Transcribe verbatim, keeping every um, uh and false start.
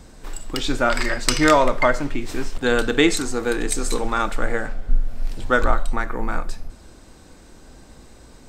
push this out here. So here are all the parts and pieces. The, the basis of it is this little mount right here. This Red Rock micro mount.